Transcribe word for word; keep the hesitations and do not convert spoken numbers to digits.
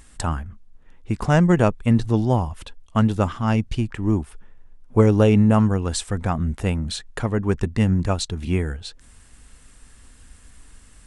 time, he clambered up into the loft under the high-peaked roof, where lay numberless forgotten things covered with the dim dust of years.